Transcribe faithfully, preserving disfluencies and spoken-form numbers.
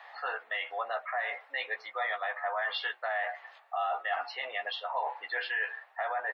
次美国呢派内阁级官员来台湾是在呃两千年的时候，也就是台湾的